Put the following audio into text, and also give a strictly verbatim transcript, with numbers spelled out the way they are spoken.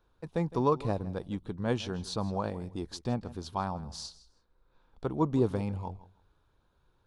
I think the look had him that you could measure in some way the extent of his vileness, but it would be a vain hope.